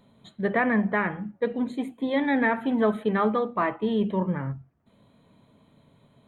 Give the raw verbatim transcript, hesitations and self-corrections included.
de tant en tant, que consistia en anar fins al final del pati i tornar.